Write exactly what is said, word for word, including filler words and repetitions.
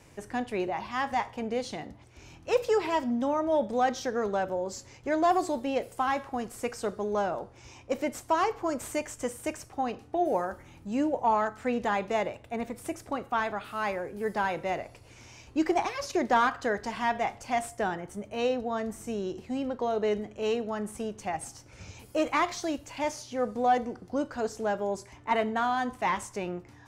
this country that have that condition. If you have normal blood sugar levels, your levels will be at five point six or below. If it's five point six to six point four, you are pre-diabetic. And if it's six point five or higher, you're diabetic. You can ask your doctor to have that test done. It's an A one C, hemoglobin A one C test. It actually tests your blood glucose levels at a non-fasting